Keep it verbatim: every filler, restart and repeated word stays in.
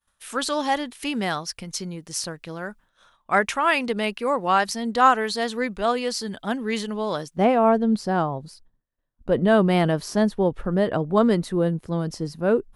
frizzle-headed females," continued the circular, "are trying to make your wives and daughters as rebellious and unreasonable as they are themselves. But no man of sense will permit a woman to influence his vote,